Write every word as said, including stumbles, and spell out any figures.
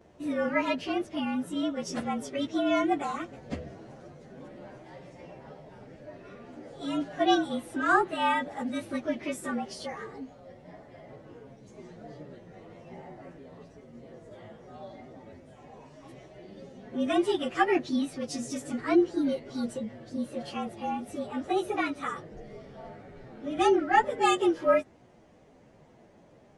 An overhead transparency, which is then spray painted on the back. And putting a small dab of this liquid crystal mixture on. We then take a cover piece, which is just an unpainted painted piece of transparency, and place it on top. We then rub it back and forth